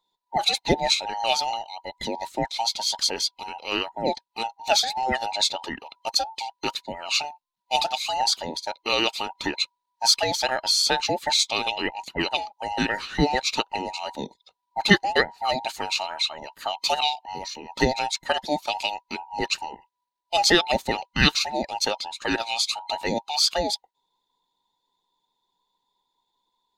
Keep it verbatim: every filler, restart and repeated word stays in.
We've just published an amazingly epic the forecast of success in an A I world, and this is more than just a period. It's a deep exploration into the higher skills that A I can't teach, the skills that are essential for staying in and thriving no matter how much technology evolved. We're taking their high differentiators like creativity, emotional intelligence, critical thinking, and much more. Instead of the actual intelligence strategies to develop these skills.